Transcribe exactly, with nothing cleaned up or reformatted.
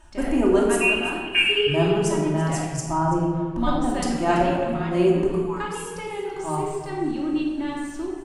With the elixir, members of the Master's body put them together and laid the corpse.